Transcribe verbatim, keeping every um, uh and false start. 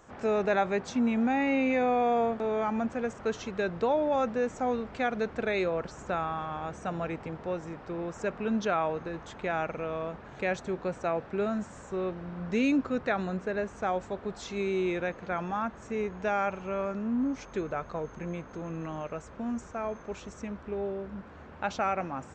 De la vecinii mei am înțeles că și de două de, sau chiar de trei ori s-a, s-a mărit impozitul. Se plângeau, deci chiar, chiar știu că s-au plâns. Din câte am înțeles s-au făcut și reclamații, dar nu știu dacă au primit un răspuns sau pur și simplu așa a rămas.